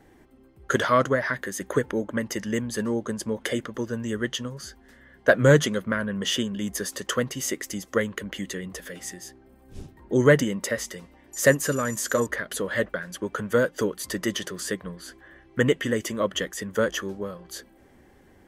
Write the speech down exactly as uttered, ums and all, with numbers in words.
Could hardware hackers equip augmented limbs and organs more capable than the originals? That merging of man and machine leads us to twenty sixty's brain-computer interfaces. Already in testing, sensor-lined skull caps or headbands will convert thoughts to digital signals, manipulating objects in virtual worlds.